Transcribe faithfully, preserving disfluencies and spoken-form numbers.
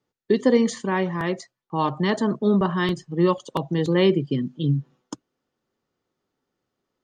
Uteringsfrijheid hâldt net in ûnbeheind rjocht op misledigjen yn.